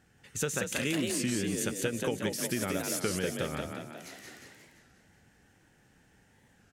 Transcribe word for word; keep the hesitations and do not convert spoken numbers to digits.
Et ça, ça, ça crée, crée aussi, aussi une certaine complexité dans le système électoral.